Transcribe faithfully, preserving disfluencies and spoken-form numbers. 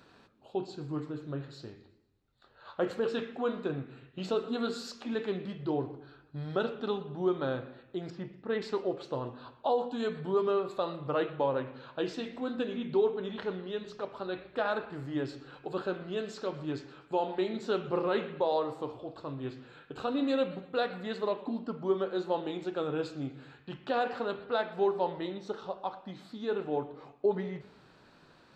God se woord het vir my gesê. Hy het vir my gesê, Quentin, hier sal ewe skielik in die dorp myrtelbome en sipresse opstaan, altwee bome van bruikbaarheid. Hy sê, Quentin, hierdie dorp en hierdie gemeenskap gaan 'n kerk wees, of 'n gemeenskap wees, waar mense bruikbaar vir God gaan wees. Dit gaan nie meer 'n plek wees waar daar koeltebome is, waar mense kan rus nie. Die kerk gaan 'n plek word waar mense geaktiveer word om hierdie